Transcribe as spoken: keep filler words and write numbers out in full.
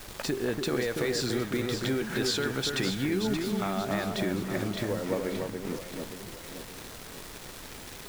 to, uh, to A F Aces would be to do a disservice to you uh, and to and to our loving, loving, loving.